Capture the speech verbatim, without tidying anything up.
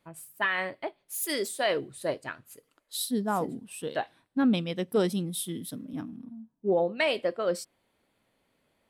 三哎四岁五岁这样子，四到五岁。对，那妹妹的个性是什么样呢？我妹的个性，